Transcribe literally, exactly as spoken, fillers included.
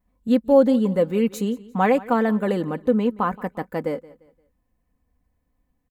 இப்போது இந்த வீழ்ச்சி மழைக்காலங்களில் மட்டுமே பார்க்கத்தக்கது.